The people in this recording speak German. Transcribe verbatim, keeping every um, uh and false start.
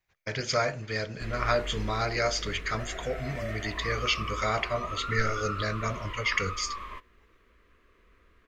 Beide Seiten werden innerhalb Somalias durch Kampfgruppen und militärischen Beratern aus mehreren Ländern unterstützt.